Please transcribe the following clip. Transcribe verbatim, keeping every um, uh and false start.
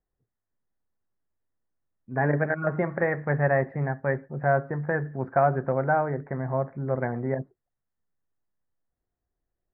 Dale, pero no siempre pues era de China, pues, o sea, siempre buscabas de todo lado y el que mejor lo revendía.